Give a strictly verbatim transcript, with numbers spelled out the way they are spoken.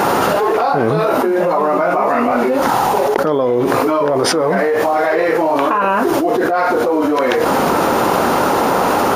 Hello. No. On the show. Huh? What your doctor told you?